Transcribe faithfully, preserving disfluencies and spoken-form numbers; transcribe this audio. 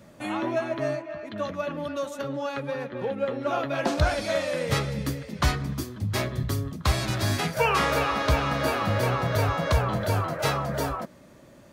Y todo el mundo se mueve con el Lover Reggae.